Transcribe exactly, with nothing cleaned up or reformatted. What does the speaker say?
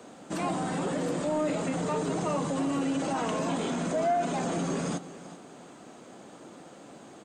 おい、せっかくさ、こんなにさ。